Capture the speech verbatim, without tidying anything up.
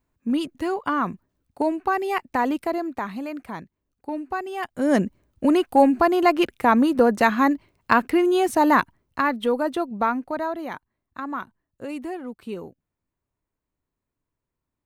ᱢᱤᱫ ᱫᱷᱟᱣ ᱟᱢ ᱠᱳᱢᱯᱟᱱᱤᱭᱟᱜ ᱛᱟᱹᱞᱤᱠᱟᱨᱮᱢ ᱛᱟᱦᱮᱸ ᱞᱮᱱᱠᱷᱟᱱ, ᱠᱳᱢᱯᱟᱱᱤᱭᱟᱜ ᱟᱹᱱ ᱩᱱᱤ ᱠᱳᱢᱯᱟᱱᱤ ᱞᱟᱹᱜᱤᱫ ᱠᱟᱹᱢᱤᱭ ᱫᱚ ᱡᱟᱦᱟᱱ ᱟᱹᱠᱷᱨᱤᱧᱤᱭᱟᱹ ᱥᱟᱞᱟᱜ ᱟᱨ ᱡᱳᱜᱟᱡᱳᱜ ᱵᱟᱝ ᱠᱚᱨᱟᱣ ᱨᱮᱭᱟᱜ ᱟᱢᱟᱜ ᱟᱹᱭᱫᱷᱟᱹᱨ ᱨᱩᱠᱷᱤᱭᱟᱹᱣ ᱾